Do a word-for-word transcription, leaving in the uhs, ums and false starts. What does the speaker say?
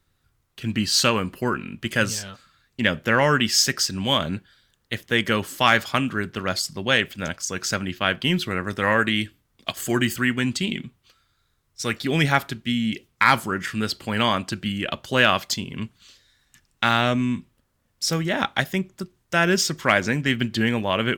can be so important because, yeah. you know, they're already six and one. If they go five hundred the rest of the way for the next like seventy-five games or whatever, they're already a forty-three win team. It's like you only have to be average from this point on to be a playoff team. Um, so yeah, I think that that is surprising. They've been doing a lot of it